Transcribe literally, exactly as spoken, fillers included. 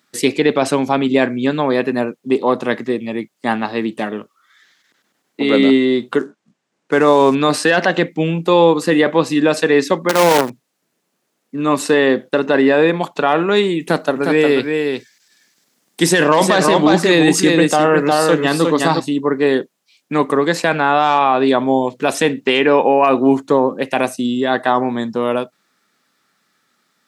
Si es que le pasa a un familiar mío, no voy a tener de otra que tener ganas de evitarlo. Eh, pero no sé hasta qué punto sería posible hacer eso, pero no sé, trataría de demostrarlo y tratar, tratar de, de que se rompa, que se rompa ese bucle de siempre estar, siempre estar soñando, soñando cosas así, porque no creo que sea nada, digamos, placentero o a gusto estar así a cada momento, ¿verdad?